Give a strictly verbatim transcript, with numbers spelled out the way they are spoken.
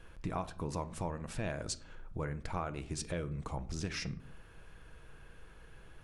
The articles on foreign affairs were entirely his own composition.